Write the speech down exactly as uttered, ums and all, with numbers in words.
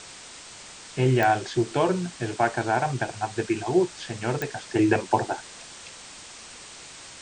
Ella al seu torn es va casar amb Bernat de Vilaüt senyor de Castell d'Empordà.